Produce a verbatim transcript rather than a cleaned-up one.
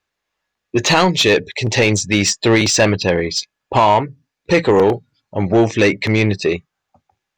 The township contains these three cemeteries: Palm, Pickerel, and Wolf Lake Community.